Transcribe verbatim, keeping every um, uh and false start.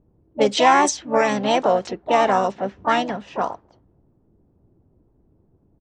The Jazz were unable to get off a final shot.